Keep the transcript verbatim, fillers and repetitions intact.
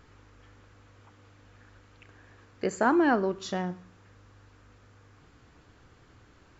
ты самая лучшая